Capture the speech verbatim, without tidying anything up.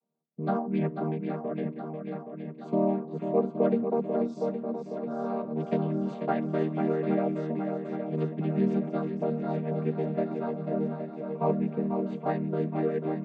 Now we have now we have recorded recorded. So for recording purpose, we can use Find My Memory also. In the previous example, I have given that example how we can use Find My Memory.